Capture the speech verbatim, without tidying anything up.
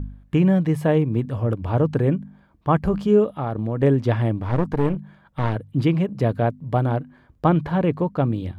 ᱴᱤᱱᱟ ᱫᱮᱥᱟᱭ ᱢᱤᱫᱦᱚᱲ ᱵᱷᱟᱨᱚᱛ ᱨᱮᱱ ᱯᱟᱴᱷᱚᱠᱤᱭᱟᱹ ᱟᱨ ᱢᱚᱰᱮᱞ ᱡᱟᱦᱟᱸᱭ ᱵᱷᱟᱨᱚᱛ ᱨᱮᱱ ᱟᱨ ᱡᱮᱜᱮᱫ ᱡᱟᱠᱟᱛ ᱵᱟᱱᱟᱨ ᱯᱟᱱᱛᱷᱟ ᱨᱮᱠᱚ ᱠᱟᱹᱢᱤᱭᱟ ᱾